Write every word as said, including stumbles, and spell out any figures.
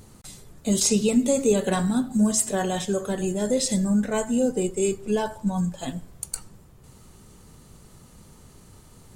El siguiente diagrama muestra a las localidades en un radio de de Black Mountain.